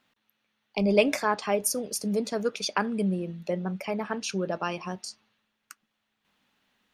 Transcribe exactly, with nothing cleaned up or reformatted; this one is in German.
Eine Lenkradheizung ist im Winter wirklich angenehm, wenn man keine Handschuhe dabei hat.